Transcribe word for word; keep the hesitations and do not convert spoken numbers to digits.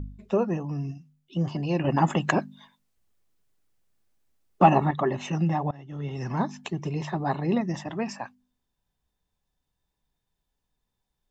de un ingeniero en África para recolección de agua de lluvia y demás, que utiliza barriles de cerveza.